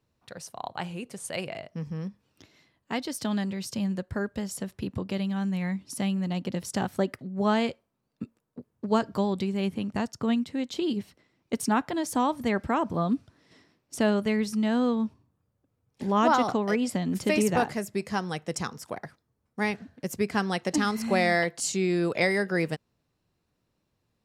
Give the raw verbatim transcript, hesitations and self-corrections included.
actor's fault. I hate to say it. Mm-hmm. I just don't understand the purpose of people getting on there saying the negative stuff. Like, what what goal do they think that's going to achieve? It's not going to solve their problem. So there's no logical well, reason to Facebook do that. Facebook has become like the town square, right? It's become like the town square to air your grievance.